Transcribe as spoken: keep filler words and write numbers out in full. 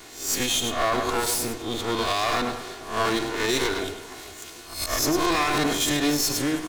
zwischen Baukosten und Honoraren neu regeln. Als Unterlage steht Ihnen zur Verfügung